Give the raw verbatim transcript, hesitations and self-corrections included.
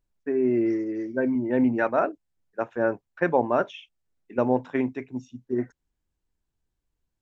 c'est Lamine Lamine Yamal. Il a fait un très bon match. Il a montré une technicité